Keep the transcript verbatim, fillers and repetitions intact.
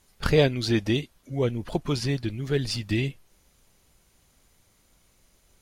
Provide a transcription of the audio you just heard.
Prêt à nous aider ou à nous proposer de nouvelles idées?